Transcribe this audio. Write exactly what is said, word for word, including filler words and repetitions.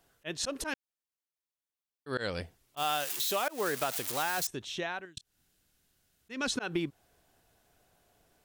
And sometimes... Rarely. Uh, so I worry about the glass that shatters. They must not be